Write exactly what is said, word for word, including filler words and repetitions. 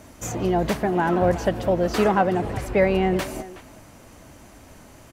You know, different landlords had told us, you don't have enough experience.